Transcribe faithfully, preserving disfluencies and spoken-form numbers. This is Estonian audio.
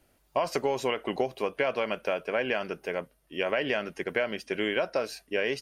Aastakoosolekul kohtuvad peatoimetajate väljaandetega ja väljaandetega peaminister Jüri Ratas ja Eesti